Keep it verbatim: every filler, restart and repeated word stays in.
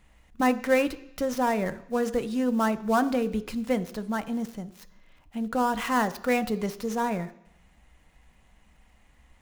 My great desire was that you might one day be convinced of my innocence, and God has granted this desire.